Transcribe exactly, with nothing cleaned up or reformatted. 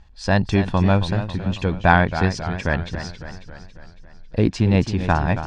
sent to Formosa to construct barracks and trenches. eighteen eighty-five,